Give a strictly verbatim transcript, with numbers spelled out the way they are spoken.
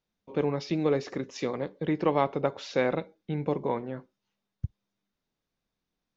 Per una singola iscrizione ritrovata ad Auxerre, in Borgogna.